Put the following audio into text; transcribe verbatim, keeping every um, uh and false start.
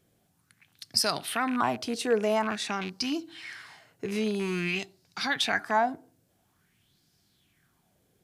So from my teacher, Leanna Shanti, the heart chakra